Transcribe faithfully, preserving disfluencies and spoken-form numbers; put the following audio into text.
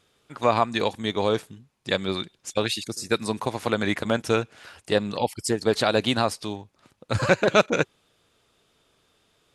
war, haben die auch mir geholfen. Die haben mir so, das war richtig lustig. Die hatten so einen Koffer voller Medikamente. Die haben aufgezählt, welche Allergien hast du.